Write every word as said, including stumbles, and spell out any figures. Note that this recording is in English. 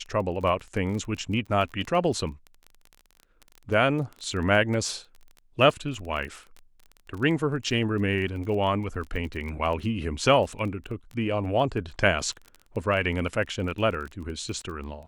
trouble about things which need not be troublesome. Then Sir Magnus left his wife to ring for her chambermaid and go on with her painting, while he himself undertook the unwanted task of writing an affectionate letter to his sister-in-law.